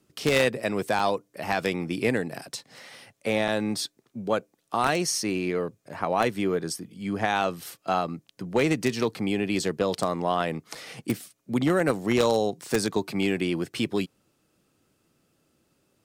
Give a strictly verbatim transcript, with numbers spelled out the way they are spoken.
kid and without having the internet. And what I see, or how I view it, is that you have um, the way that digital communities are built online. If when you're in a real physical community with people